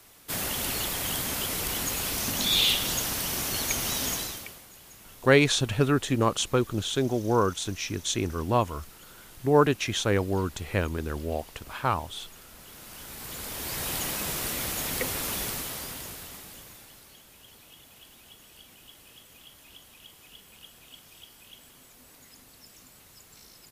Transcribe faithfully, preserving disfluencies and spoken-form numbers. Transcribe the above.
Grace had hitherto not spoken a single word since she had seen her lover, nor did she say a word to him in their walk to the house.